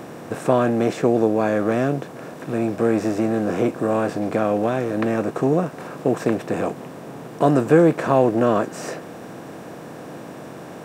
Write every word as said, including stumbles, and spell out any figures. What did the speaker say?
the fine mesh all the way around, letting breezes in and the heat rise and go away, and now the cooler, all seems to help. On the very cold nights,